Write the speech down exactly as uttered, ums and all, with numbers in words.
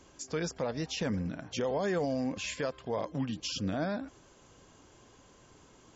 To jest prawie ciemne. Działają światła uliczne,